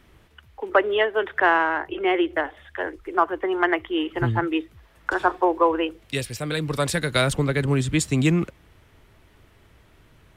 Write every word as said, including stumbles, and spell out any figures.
companyies doncs, que inèdites, que nosaltres tenim aquí, que no mm. s'han vist, que no s'han pogut gaudir. I després també la importància que cadascun d'aquests municipis tinguin